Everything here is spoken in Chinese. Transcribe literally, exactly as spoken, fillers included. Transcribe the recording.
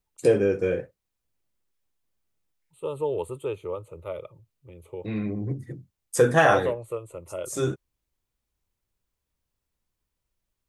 对对对，虽然说我是最喜欢陈太郎，没错，嗯，陈太郎高中生陈太郎。是